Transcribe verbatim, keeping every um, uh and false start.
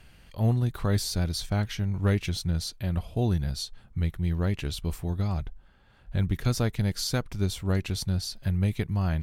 Only Christ's satisfaction, righteousness, and holiness make me righteous before God. And because I can accept this righteousness and make it mine,